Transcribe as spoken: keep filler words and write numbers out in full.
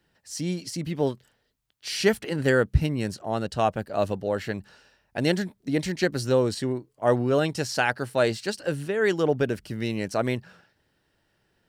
see see people shift in their opinions on the topic of abortion. And the, inter- the internship is those who are willing to sacrifice just a very little bit of convenience. I mean,